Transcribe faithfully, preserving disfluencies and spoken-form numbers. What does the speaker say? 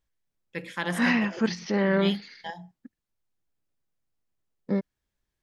Perché fa da Eh, scatola forse... mm,